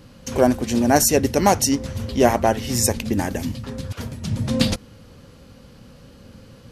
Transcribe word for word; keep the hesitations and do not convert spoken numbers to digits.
Shukrani kujiunga nasi hadi tamati ya habari hizi za kibinadamu.